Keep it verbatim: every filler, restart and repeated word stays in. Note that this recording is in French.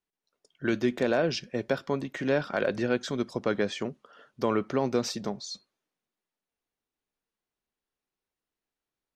Le décalage est perpendiculaire à la direction de propagation dans le plan d'incidence.